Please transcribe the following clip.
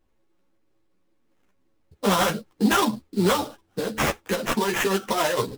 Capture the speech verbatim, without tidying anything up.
Uh, no, no, that's, that's my short bio.